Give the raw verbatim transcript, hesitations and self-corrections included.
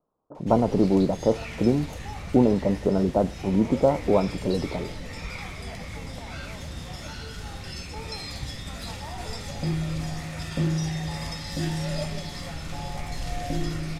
Van atribuir a aquests crims una intencionalitat política o anticlerical.